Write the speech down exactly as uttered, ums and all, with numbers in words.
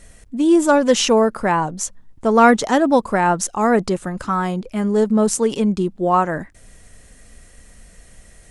These are the shore crabs. The large edible crabs are a different kind and live mostly in deep water.